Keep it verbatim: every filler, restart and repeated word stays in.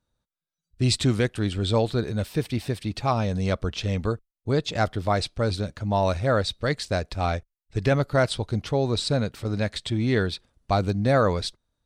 These two victories resulted in a fifty fifty tie in the upper chamber, which, after Vice President Kamala Harris breaks that tie, the Democrats will control the Senate for the next two years by the narrowest